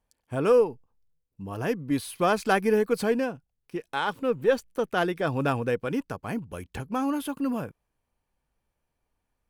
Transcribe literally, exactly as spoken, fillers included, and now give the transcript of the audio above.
Hello! मलाई विश्वास लागिरहेको छैन कि आफ्नो व्यस्त तालिका हुँदाहुँदै पनि तपाईँ बैठकमा आउन सक्नुभयो!